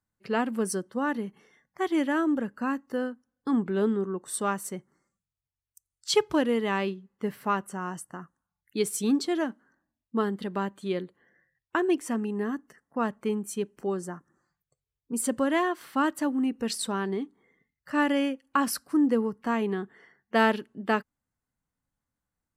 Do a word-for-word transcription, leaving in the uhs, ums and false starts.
clar văzătoare, dar era îmbrăcată în blănuri luxoase. Ce părere ai de fața asta? E sinceră?" m-a întrebat el. Am examinat cu atenție poza. Mi se părea fața unei persoane care ascunde o taină, dar dacă